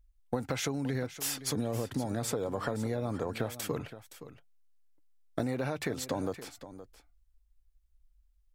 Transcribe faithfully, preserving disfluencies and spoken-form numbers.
Och en personlighet som jag har hört många säga var charmerande och kraftfull. Men i det här tillståndet